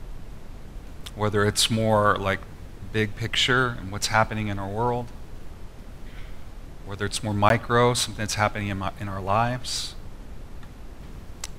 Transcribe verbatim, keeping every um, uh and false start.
whether it's more like big picture and what's happening in our world, whether it's more micro, something that's happening in, my, in our lives.